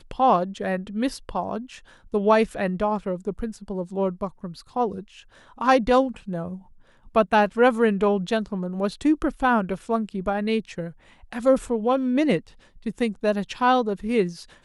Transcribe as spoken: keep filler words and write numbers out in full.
Podge and Miss Podge, the wife and daughter of the principal of Lord Buckram's College, I don't know, but that reverend old gentleman was too profound a flunkey by nature ever for one minute to think that a child of his